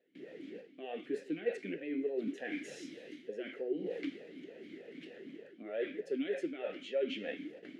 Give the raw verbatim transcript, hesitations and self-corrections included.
Because uh, tonight's going to be a little intense. Is that cool? All right, tonight's about judgment.